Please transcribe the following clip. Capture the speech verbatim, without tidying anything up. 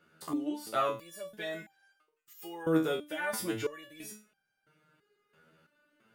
schools. Uh, these have been, for the vast majority of these